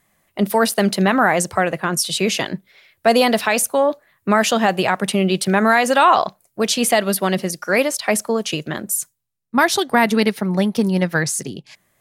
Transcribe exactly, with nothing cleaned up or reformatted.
and forced them to memorize a part of the Constitution. By the end of high school, Marshall had the opportunity to memorize it all, which he said was one of his greatest high school achievements. Marshall graduated from Lincoln University.